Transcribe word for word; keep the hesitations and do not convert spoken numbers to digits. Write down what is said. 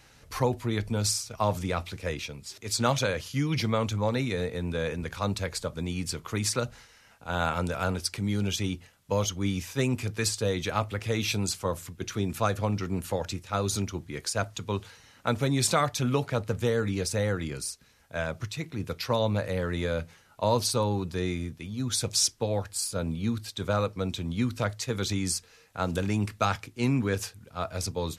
appropriateness of the applications. It's not a huge amount of money in the in the context of the needs of Creeslough uh, and, and its community, but we think at this stage applications for, for between five hundred and forty thousand would be acceptable. And when you start to look at the various areas, uh, particularly the trauma area, also the, the use of sports and youth development and youth activities, and the link back in with, uh, I suppose,